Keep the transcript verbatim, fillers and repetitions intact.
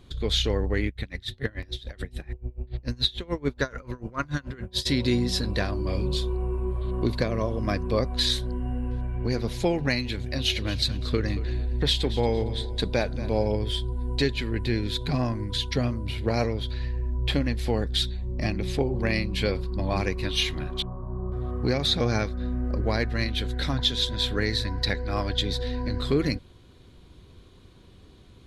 store where you can experience everything. In the store, we've got over one hundred C Ds and downloads. We've got all of my books. We have a full range of instruments, including crystal bowls, Tibetan bowls, didgeridoos, gongs, drums, rattles, tuning forks, and a full range of melodic instruments. We also have a wide range of consciousness-raising technologies, including